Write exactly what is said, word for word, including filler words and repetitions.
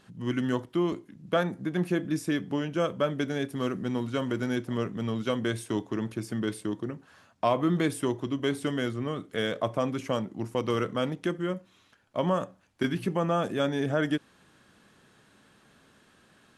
bölüm yoktu. Ben dedim ki hep lise boyunca ben beden eğitimi öğretmeni olacağım, beden eğitimi öğretmeni olacağım, besyo okurum, kesin besyo okurum. Abim besyo okudu, besyo mezunu, e, atandı şu an Urfa'da öğretmenlik yapıyor. Ama dedi ki bana yani her